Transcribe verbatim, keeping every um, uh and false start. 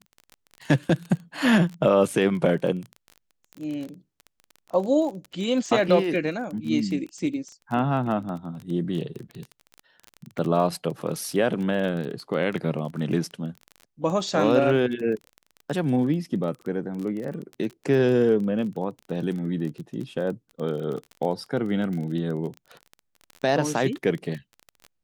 Same pattern. हम्म अब वो game से बाकी अडॉप्टेड है ना ये हम्म, सीरीज। हाँ हाँ हाँ हाँ हाँ, ये भी है, ये भी है। द लास्ट ऑफ अस, यार मैं इसको ऐड कर रहा हूँ अपनी लिस्ट में। बहुत और शानदार। अच्छा, मूवीज की बात कर रहे थे हम लोग यार। एक अ, मैंने बहुत पहले मूवी देखी थी, शायद ऑस्कर विनर मूवी है वो, कौन सी? पैरासाइट करके।